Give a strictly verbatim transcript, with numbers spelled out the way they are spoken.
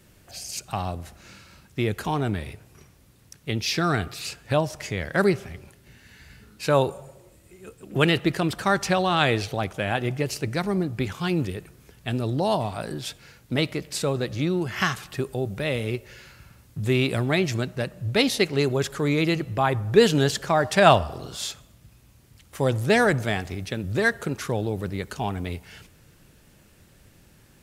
of the economy, insurance, healthcare, everything. So when it becomes cartelized like that, it gets the government behind it, and the laws make it so that you have to obey the arrangement that basically was created by business cartels for their advantage and their control over the economy.